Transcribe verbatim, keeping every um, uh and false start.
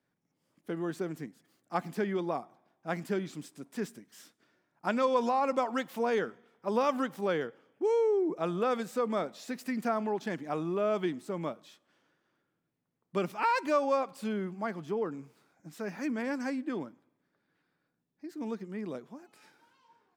February seventeenth. I can tell you a lot. I can tell you some statistics. I know a lot about Ric Flair. I love Ric Flair. Woo! I love it so much. sixteen-time world champion. I love him so much. But if I go up to Michael Jordan and say, hey, man, how you doing? He's going to look at me like, what?